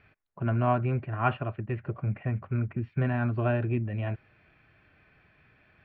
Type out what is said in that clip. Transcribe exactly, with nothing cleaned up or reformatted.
كنا بنقعد يمكن عشرة في الديسك، كن كان كن اسمنا يعني صغير جدا يعني.